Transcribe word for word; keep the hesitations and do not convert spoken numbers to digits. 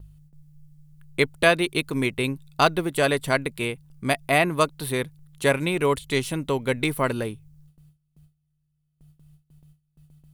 ਇਪਟਾ ਦੀ ਇਕ ਮੀਟਿੰਗ ਅੱਧ ਵਿਚਾਲੇ ਛੱਡ ਕੇ ਮੈਂ ਐਨ ਵਕਤ ਸਿਰ ਚਰਨੀ ਰੋਡ ਸਟੇਸ਼ਨ ਤੋਂ ਗੱਡੀ ਫੜ ਲਈ.